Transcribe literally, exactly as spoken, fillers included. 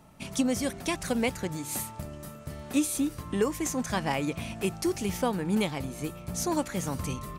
qui mesure quatre mètres dix. Ici, l'eau fait son travail et toutes les formes minéralisées sont représentées.